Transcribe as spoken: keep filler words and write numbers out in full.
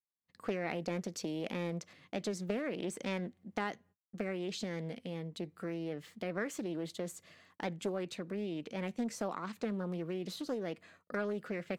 queer identity, and it just varies. And that variation and degree of diversity was just a joy to read. And I think so often when we read, especially like early queer fiction,